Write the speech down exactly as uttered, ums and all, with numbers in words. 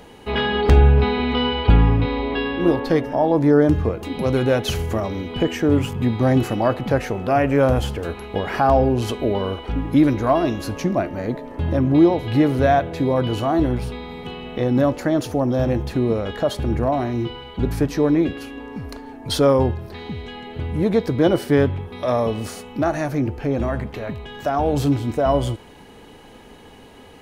We'll take all of your input, whether that's from pictures you bring from Architectural Digest or, or Houzz or even drawings that you might make, and we'll give that to our designers and they'll transform that into a custom drawing that fits your needs. So you get the benefit of not having to pay an architect thousands and thousands